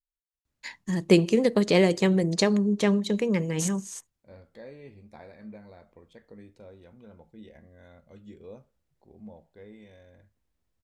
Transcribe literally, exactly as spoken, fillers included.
À, tìm kiếm được câu trả lời cho mình trong trong trong cái ngành này không? Ờ, cái hiện tại là em đang là project coordinator, giống như là một cái dạng ờ, ở giữa của một cái ờ,